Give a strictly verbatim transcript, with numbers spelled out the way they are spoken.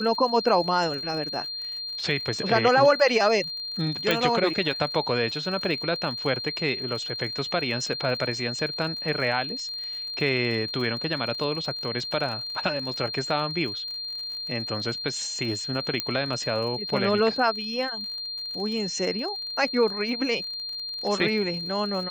uno como traumado, la verdad. Sí, pues O sea, no eh, la volvería a ver. Mm, Yo Pues no la yo creo que volvería. yo tampoco. De hecho, es una película tan fuerte que los efectos parían se- pa- parecían ser tan eh, reales que tuvieron que llamar a todos los actores para, para demostrar que estaban vivos. Entonces, pues sí, es una película demasiado Eso no lo polémica. sabía. Uy, ¿en serio? Ay, horrible, Sí, horrible. No, no, no.